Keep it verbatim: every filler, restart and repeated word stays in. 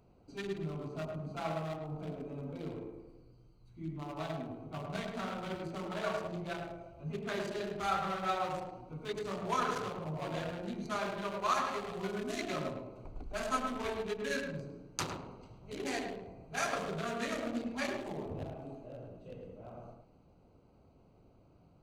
See, you know, was something solid, I'm going to pay the damn bill. Excuse my language. Because next time maybe somebody else and you got, and he pays seventy-five hundred dollars to fix some water or something or whatever, and you decide you don't like it, and we're the nigga of them. That's not the way you do business. He had, that was a done deal when he paid for it.